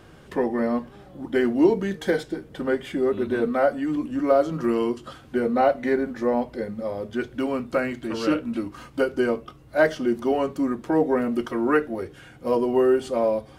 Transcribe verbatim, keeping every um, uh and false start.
program. They will be tested to make sure that mm-hmm. they're not u utilizing drugs, they're not getting drunk and uh, just doing things they Correct. shouldn't do, that they're actually going through the program the correct way. In other words, uh,